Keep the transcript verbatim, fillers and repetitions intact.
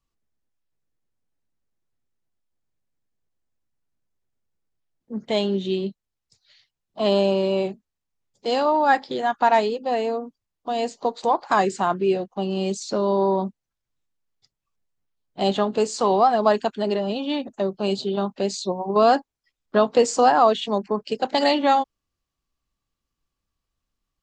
Entendi. É, eu aqui na Paraíba, eu conheço poucos locais, sabe? Eu conheço é, João Pessoa, né? Eu moro em Campina Grande, eu conheço João Pessoa. João Pessoa é ótimo, porque Campina Grande é um